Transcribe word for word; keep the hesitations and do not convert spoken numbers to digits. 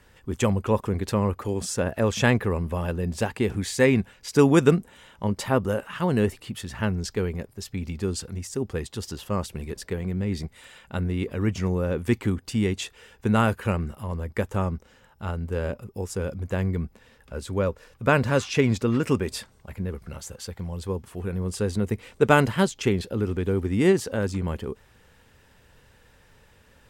With John McLaughlin guitar, of course, uh, El Shankar on violin, Zakir Hussain still with them on tabla. How on earth he keeps his hands going at the speed he does, and he still plays just as fast when he gets going, amazing. And the original uh, Vikku T H Vinayakram on a gatam and uh, also a mridangam as well. The band has changed a little bit. I can never pronounce that second one as well before anyone says anything. The band has changed a little bit over the years, as you might